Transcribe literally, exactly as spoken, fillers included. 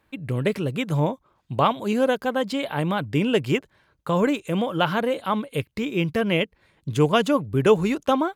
ᱢᱤᱫ ᱰᱚᱸᱰᱮᱠ ᱞᱟᱹᱜᱤᱫ ᱦᱚᱸ ᱵᱟᱢ ᱩᱭᱦᱟᱹᱨ ᱟᱠᱟᱫᱟ ᱡᱮ ᱟᱭᱢᱟ ᱫᱤᱱ ᱞᱟᱹᱜᱤᱫ ᱠᱟᱹᱣᱰᱤ ᱮᱢᱚᱜ ᱞᱟᱦᱟᱨᱮ ᱟᱢ ᱮᱠᱴᱤ ᱤᱱᱴᱟᱨᱱᱮᱴ ᱡᱳᱜᱟᱡᱳᱜ ᱵᱤᱰᱟᱹᱣ ᱦᱩᱭᱩᱜ ᱛᱟᱢᱟ ?